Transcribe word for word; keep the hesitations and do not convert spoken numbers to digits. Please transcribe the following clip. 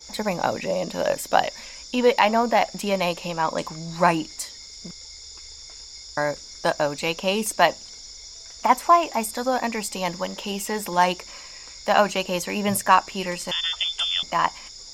to bring O J into this, but even I know that D N A came out like right for the O J case, but that's why I still don't understand when cases like the O J case or even Scott Peterson, that